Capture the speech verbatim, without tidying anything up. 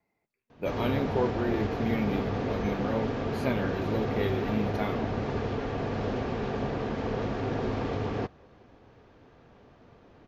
The unincorporated community of Monroe Center is located in the town.